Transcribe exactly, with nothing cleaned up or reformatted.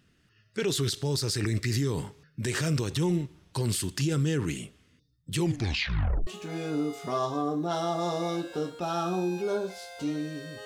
Pero su esposa se lo impidió, dejando a John con su tía Mary. John pasó.